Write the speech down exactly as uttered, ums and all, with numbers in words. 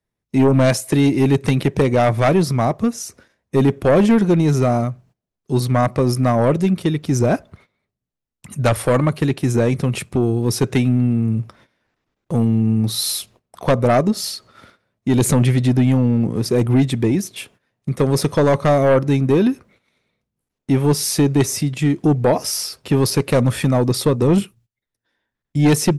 E o mestre, ele tem que pegar vários mapas, ele pode organizar os mapas na ordem que ele quiser, da forma que ele quiser. Então, tipo, você tem uns quadrados, e eles são divididos em um... é grid-based. Então você coloca a ordem dele, e você decide o boss que você quer no final da sua dungeon. E esse